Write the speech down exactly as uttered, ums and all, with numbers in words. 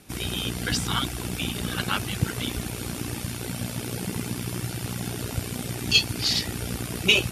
The first song will be hanapin review. Ich ni